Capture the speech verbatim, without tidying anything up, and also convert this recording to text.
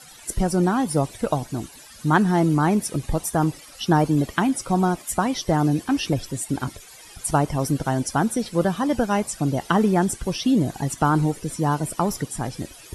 Das Personal sorgt für Ordnung. Mannheim, Mainz und Potsdam schneiden mit eins Komma zwei Sternen am schlechtesten ab. zweitausenddreiundzwanzig wurde Halle bereits von der Allianz pro Schiene als Bahnhof des Jahres ausgezeichnet.